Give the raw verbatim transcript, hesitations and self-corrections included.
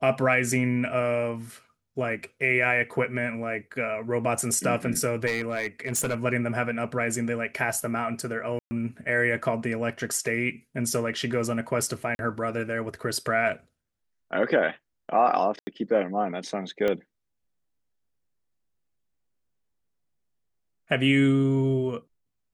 uprising of like A I equipment, like uh, robots and stuff. Mm-hmm. And so they like, instead of letting them have an uprising, they like cast them out into their own area called the Electric State. And so like she goes on a quest to find her brother there with Chris Pratt. Okay. I'll have to keep that in mind. That sounds good. Have you